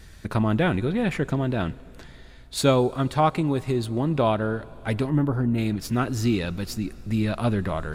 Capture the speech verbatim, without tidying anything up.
come on down. He goes, yeah, sure, come on down. So I'm talking with his one daughter. I don't remember her name. It's not Zia, but it's the, the uh, other daughter.